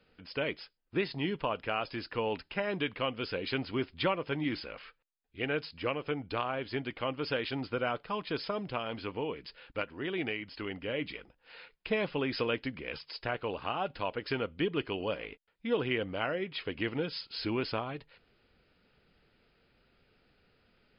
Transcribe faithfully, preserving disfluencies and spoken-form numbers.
States. This new podcast is called Candid Conversations with Jonathan Youssef. In it, Jonathan dives into conversations that our culture sometimes avoids, but really needs to engage in. Carefully selected guests tackle hard topics in a biblical way. You'll hear marriage, forgiveness, suicide,